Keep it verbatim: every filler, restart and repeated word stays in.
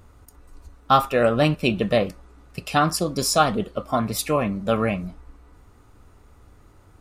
After a lengthy debate, the council decided upon destroying the ring.